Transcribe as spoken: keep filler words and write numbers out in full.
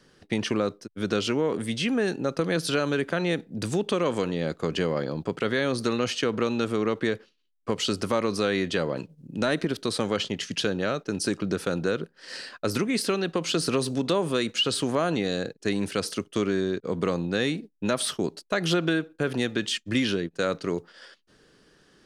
pięciu lat wydarzyło. Widzimy natomiast, że Amerykanie dwutorowo niejako działają. Poprawiają zdolności obronne w Europie poprzez dwa rodzaje działań. Najpierw to są właśnie ćwiczenia, ten cykl Defender, a z drugiej strony poprzez rozbudowę i przesuwanie tej infrastruktury obronnej na wschód, tak żeby pewnie być bliżej teatru